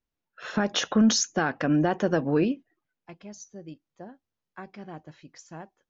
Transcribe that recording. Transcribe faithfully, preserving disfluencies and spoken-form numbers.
Faig constar que amb data d'avui aquest edicte ha quedat afixat